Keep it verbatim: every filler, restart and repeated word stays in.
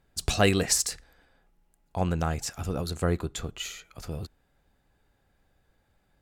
playlist on the night. I thought that was a very good touch. I thought that was